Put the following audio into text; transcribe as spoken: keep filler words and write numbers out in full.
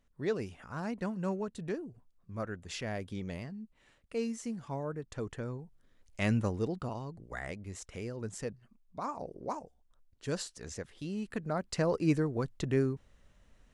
"Really, I don't know what to do," muttered the Shaggy Man, gazing hard at Toto. And the little dog wagged his tail and said, "Bow wow," just as if he could not tell either what to do.